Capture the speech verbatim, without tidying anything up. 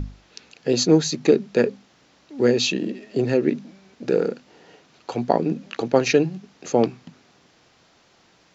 and it's no secret that where she inherited the compound compunction from.